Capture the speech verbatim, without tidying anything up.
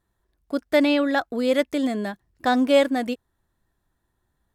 കുത്തനെയുള്ള ഉയരത്തിൽ നിന്ന് കങ്കേർ നദി